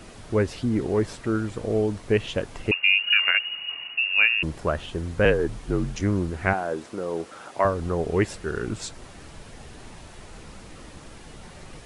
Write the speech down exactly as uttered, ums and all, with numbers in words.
Was he Oyster's old fish that tasted flesh in bed, though June has no, are no oysters?